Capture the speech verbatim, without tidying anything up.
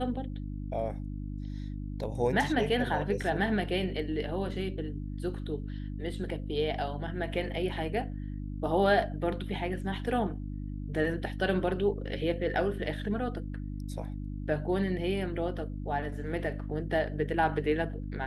برضه. اه. طب هو انت مهما كان شايفه على فكرة، الاسم؟ مهما كان اللي هو شايف إن زوجته مش مكفياه او مهما كان اي حاجة، فهو برضه في حاجة اسمها احترام. ده لازم تحترم برضه، هي في الاول في الاخر مراتك. صح. فكون ان هي مراتك وعلى ذمتك وانت بتلعب بديلك مع